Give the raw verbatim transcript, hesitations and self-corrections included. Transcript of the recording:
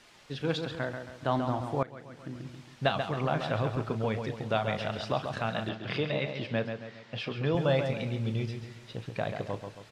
Het is rustiger dan, dan voor. Nou, voor de luisteraar hopelijk een mooie tip om daarmee eens aan de slag te gaan. En dus beginnen eventjes met een soort nulmeting in die minuut. Dus even kijken wat